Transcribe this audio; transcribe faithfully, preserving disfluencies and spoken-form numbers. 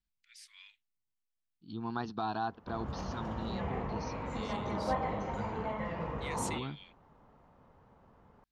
pessoal. E uma mais barata para opção, né? Desse, desse aqui. E assim, Boa.